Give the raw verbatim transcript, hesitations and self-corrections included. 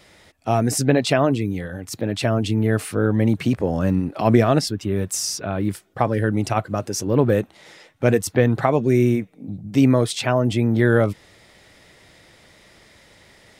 Um, this has been a challenging year. It's been a challenging year for many people. And I'll be honest with you, it's uh, you've probably heard me talk about this a little bit, but it's been probably the most challenging year of